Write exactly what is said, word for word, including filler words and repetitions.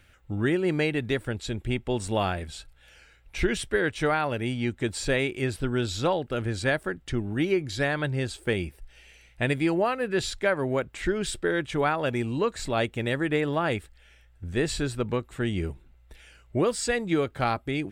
really made a difference in people's lives. True spirituality, you could say, is the result of his effort to re-examine his faith. And if you want to discover what true spirituality looks like in everyday life, this is the book for you. We'll send you a copy